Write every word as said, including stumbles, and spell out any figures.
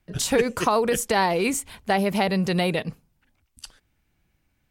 two coldest days they have had in Dunedin.